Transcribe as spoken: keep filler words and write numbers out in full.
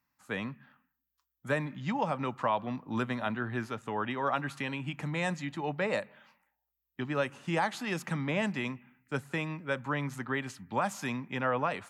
thing, then you will have no problem living under his authority or understanding he commands you to obey it. You'll be like, he actually is commanding the thing that brings the greatest blessing in our life.